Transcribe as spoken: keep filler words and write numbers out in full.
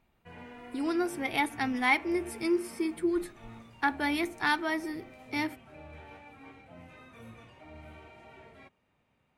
Jonas war erst am Leibniz-Institut, aber jetzt arbeitet er